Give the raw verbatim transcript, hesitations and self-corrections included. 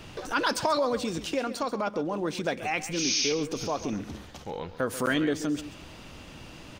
I'm not talking about when she's a kid. I'm talking about the one where she like accidentally kills the fucking her friend or some shit.